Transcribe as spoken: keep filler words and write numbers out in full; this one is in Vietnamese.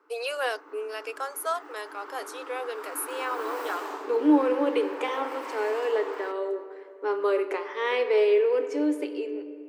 Hình như là là cái concert mà có cả G-Dragon cả xê lờ đúng không nhỉ? Đúng rồi, đúng rồi, đỉnh cao luôn. Trời ơi, lần đầu mà mời được cả hai về luôn chứ xịn.